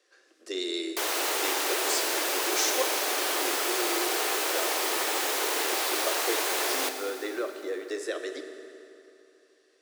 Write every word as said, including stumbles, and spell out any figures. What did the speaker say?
des, des possibilités de choix, qui n'est pas très utile dès lors qu'il y a eu des hermétiques.